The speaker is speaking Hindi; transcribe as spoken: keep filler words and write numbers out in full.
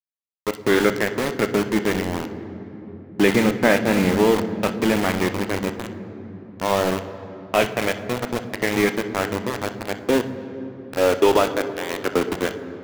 और कोई लोग कहते हैं फैकल्टी से नहीं हुआ, लेकिन उसका ऐसा नहीं है, वो सबके लिए मैंडेटरी कर देते हैं और हर सेमेस्टर मतलब सेकेंड ईयर से स्टार्ट होकर हर सेमेस्टर दो बार करते हैं ट्रिपल सी से।